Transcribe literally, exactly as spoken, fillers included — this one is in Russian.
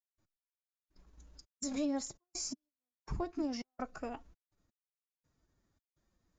Сбер, спасибо, хоть не жарко.